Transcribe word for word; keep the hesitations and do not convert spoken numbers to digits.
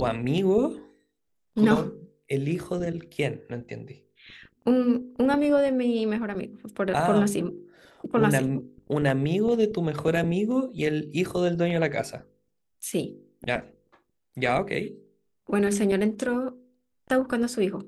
¿Tu amigo? No, ¿Cómo? ¿El hijo del quién? No entendí. un, un amigo de mi mejor amigo, por, por Ah, así, por un, así. am- un amigo de tu mejor amigo y el hijo del dueño de la casa. Sí. Ya, ya, ok. Bueno, el señor entró, está buscando a su hijo.